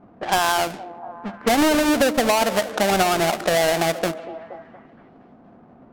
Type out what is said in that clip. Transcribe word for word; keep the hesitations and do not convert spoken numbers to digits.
Uh, generally, there's a lot of it going on out there, and I think